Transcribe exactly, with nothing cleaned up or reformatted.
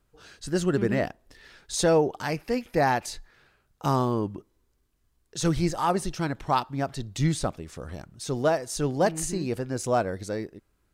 So this would have been mm-hmm. it. So I think that, um, so he's obviously trying to prop me up to do something for him. So let, so let's mm-hmm. see if in this letter, because I,